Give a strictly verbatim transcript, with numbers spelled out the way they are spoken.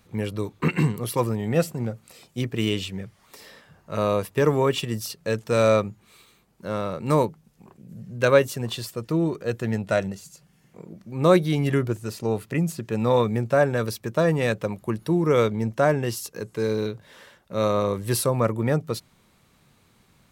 между условными местными и приезжими. В первую очередь это, ну, давайте на чистоту, это ментальность. Многие не любят это слово в принципе, но ментальное воспитание, там, культура, ментальность — это весомый аргумент.